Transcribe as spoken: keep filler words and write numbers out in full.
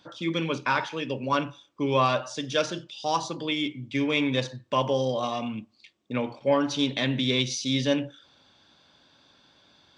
Cuban was actually the one who uh, suggested possibly doing this bubble, um, you know, quarantine N B A season.